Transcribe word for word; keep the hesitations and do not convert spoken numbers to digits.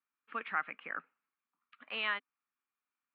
foot traffic here. And